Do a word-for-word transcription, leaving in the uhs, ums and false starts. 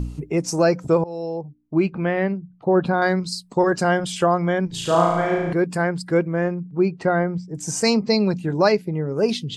It's like the whole weak men, poor times, poor times, strong men, strong men, good times, good men, weak times. It's the same thing with your life and your relationship.